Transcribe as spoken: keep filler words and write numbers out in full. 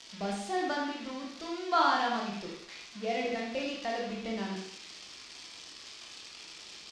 ಬಸ್ಸಲ್ಲಿ ಬಂದಿದ್ದು ತುಂಬಾ ಆರಾಮಾಗಿತ್ತು. ಎರಡು ಗಂಟೆಲಿ ತಲುಪ್ಬಿಟ್ಟೆ ನಾನು.